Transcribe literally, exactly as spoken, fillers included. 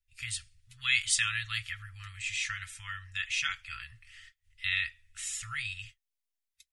because the way it sounded like everyone was just trying to farm that shotgun at three